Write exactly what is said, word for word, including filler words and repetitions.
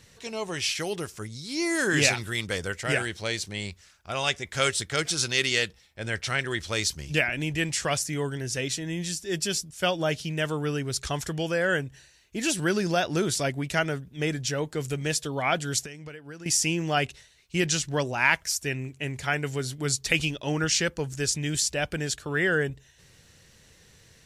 looking over his shoulder for years yeah. in Green Bay. They're trying yeah. to replace me. I don't like the coach. The coach is an idiot, and they're trying to replace me. Yeah, and he didn't trust the organization. He just It just felt like he never really was comfortable there, and he just really let loose. Like, we kind of made a joke of the Mister Rogers thing, but it really seemed like he had just relaxed and, and kind of was, was taking ownership of this new step in his career. And